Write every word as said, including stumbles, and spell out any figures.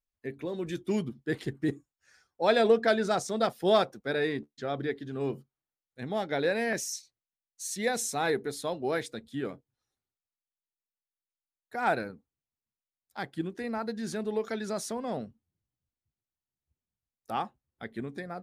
Reclamam de tudo, P Q P. Olha a localização da foto. Espera aí, deixa eu abrir aqui de novo. Meu irmão, a galera é C S I, o pessoal gosta aqui, ó. Cara, aqui não tem nada dizendo localização, não. Tá? Aqui não tem nada